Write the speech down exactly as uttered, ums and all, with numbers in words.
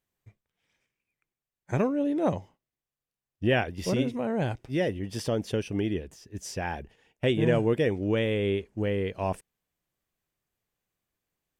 I don't really know. Yeah, you what see, is my rap? Yeah, you're just on social media. It's it's sad. Hey, you yeah. know, we're getting way, way off